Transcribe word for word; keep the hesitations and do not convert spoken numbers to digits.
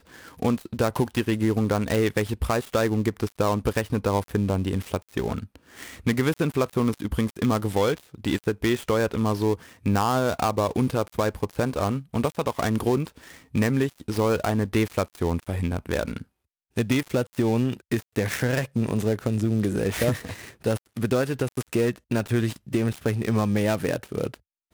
und da guckt die Regierung dann, ey, welche Preissteigerung gibt es da und berechnet daraufhin dann die Inflation. Eine gewisse Inflation ist übrigens immer gewollt. Die E Z B steuert immer so nahe, aber unter zwei Prozent an und das hat auch einen Grund, nämlich soll eine Deflation verhindert werden. Eine Deflation ist der Schrecken unserer Konsumgesellschaft. Das bedeutet, dass das Geld natürlich dementsprechend immer mehr wert wird.